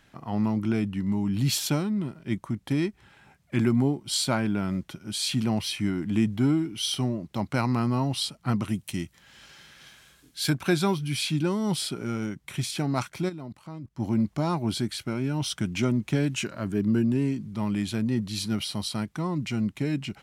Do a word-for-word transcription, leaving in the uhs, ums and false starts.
en anglais du mot listen, écouter, et le mot silent, silencieux. Les deux sont en permanence imbriqués. Cette présence du silence, euh, Christian Marclay l'emprunte pour une part aux expériences que John Cage avait menées dans les années dix-neuf cent cinquante. John Cage